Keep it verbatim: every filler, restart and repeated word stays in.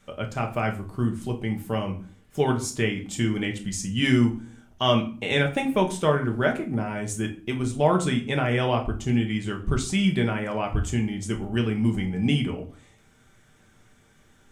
a top five recruit flipping from Florida State to an H B C U. Um, and I think folks started to recognize that it was largely N I L opportunities or perceived N I L opportunities that were really moving the needle.